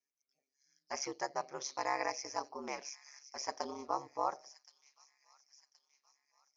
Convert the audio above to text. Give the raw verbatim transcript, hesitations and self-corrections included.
La ciutat va prosperar gràcies al comerç, basat en un bon port